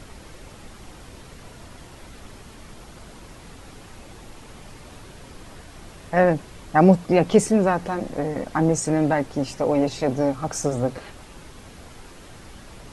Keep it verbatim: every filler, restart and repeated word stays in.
Evet. Ya, mut ya kesin zaten e, annesinin belki işte o yaşadığı haksızlık